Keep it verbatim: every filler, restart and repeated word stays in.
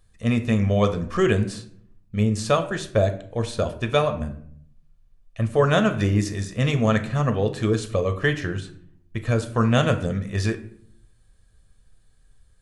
Anything more than prudence means self-respect or self-development. And for none of these is anyone accountable to his fellow creatures, because for none of them is it